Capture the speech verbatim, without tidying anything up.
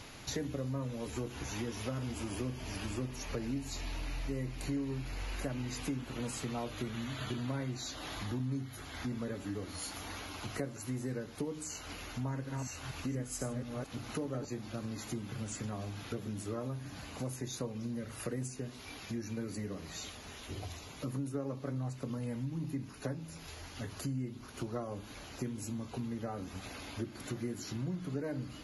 sempre a mão aos outros e ajudarmos os outros dos outros países é aquilo que a Amnistia Internacional tem de mais bonito e maravilhoso. E quero-vos dizer a todos, marcam direção a toda a gente da Amnistia Internacional da Venezuela, que vocês são a minha referência e os meus heróis. A Venezuela para nós também é muito importante. Aqui em Portugal temos uma comunidade de portugueses muito grande